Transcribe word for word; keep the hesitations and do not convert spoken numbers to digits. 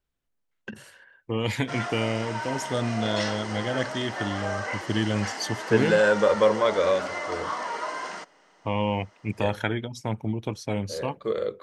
انت انت اصلا مجالك ايه في ال- في الفريلانس سوفت في وير؟ البرمجة، اه سوفت وير. اه انت خريج اصلا كمبيوتر ساينس صح؟